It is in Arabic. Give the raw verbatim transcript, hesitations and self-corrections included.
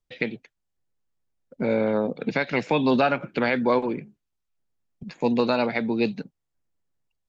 داخل. آه، فاكر الفندق ده، انا كنت بحبه قوي. الفندق ده انا بحبه جدا.